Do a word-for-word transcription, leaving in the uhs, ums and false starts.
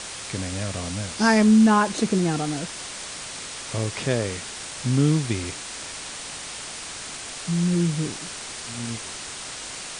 chickening out on this. I am not chickening out on this. Okay. Movie. Movie. Movie.